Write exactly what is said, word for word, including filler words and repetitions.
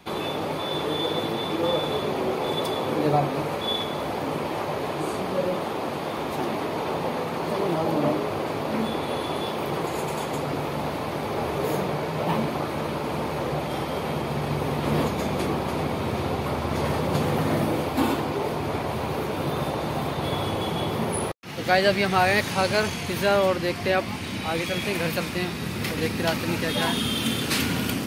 Guys अभी हम आ गए हैं खाकर पिज़्ज़ा और देखते हैं अब आगे चलते हैं, घर चलते हैं और देखते रास्ते में क्या क्या है।